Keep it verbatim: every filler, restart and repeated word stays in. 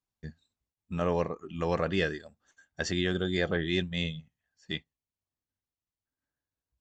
no lo, borr- lo borraría, digamos. Así que yo creo que revivir mi, sí,